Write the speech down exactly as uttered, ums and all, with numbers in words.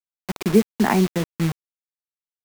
Aktivisten einsetzen.